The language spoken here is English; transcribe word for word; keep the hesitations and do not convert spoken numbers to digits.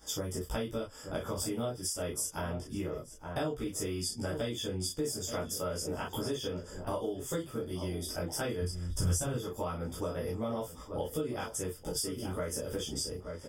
illustrated paper across the United States and Europe. L P Ts, novations, business transfers and acquisition are all frequently used and tailored to the seller's requirement, whether in runoff or fully active but seeking greater efficiency.